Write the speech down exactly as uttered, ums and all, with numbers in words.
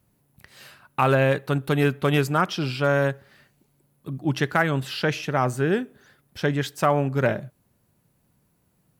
Ale to, to, nie, to nie znaczy, że uciekając sześć razy przejdziesz całą grę.